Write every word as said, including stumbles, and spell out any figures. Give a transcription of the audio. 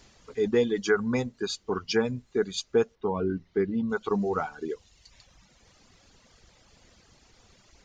ed è leggermente sporgente rispetto al perimetro murario.